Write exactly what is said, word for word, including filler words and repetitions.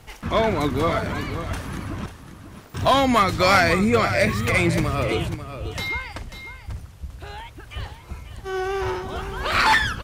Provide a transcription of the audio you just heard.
Oh my god. Oh my god, he on X Games mode.